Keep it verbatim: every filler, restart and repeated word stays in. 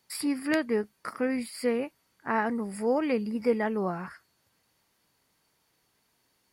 Cible de creuser à nouveau le lit de la Loire.